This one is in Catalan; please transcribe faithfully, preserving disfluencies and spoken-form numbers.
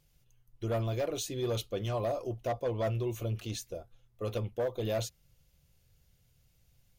Durant la Guerra Civil espanyola optà pel bàndol franquista, però tampoc allà